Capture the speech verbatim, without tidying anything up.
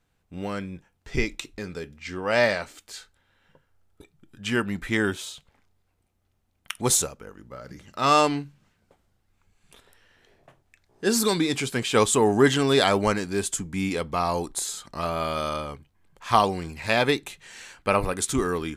one pick in the draft, Jeremy Pierce. What's up, everybody? Um, this is going to be an interesting show. So originally I wanted this to be about uh, Halloween Havoc, but I was like, it's too early